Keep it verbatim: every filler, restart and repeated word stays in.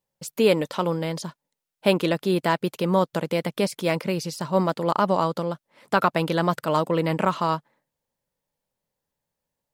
tiennyt halunneensa. Henkilö kiitää pitkin moottoritietä keskiään kriisissä hommatulla avoautolla, takapenkillä matkalaukullinen rahaa.